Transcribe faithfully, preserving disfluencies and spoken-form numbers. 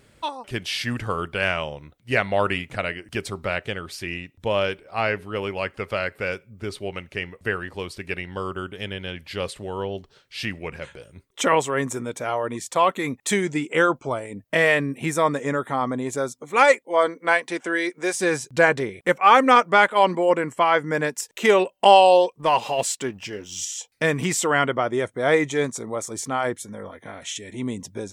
can shoot her down. Yeah, Marty kind of gets her back in her seat, but I really like the fact that this woman came very close to getting murdered, and in a just world, she would have been. Charles Rain's in the tower, and he's talking to the airplane, and he's on the intercom, and he says, Flight one ninety-three, this is Daddy. If I'm not back on board in five minutes, kill all the hostages. And he's surrounded by the F B I agents and Wesley Snipes, and they're like, ah, shit, he means business.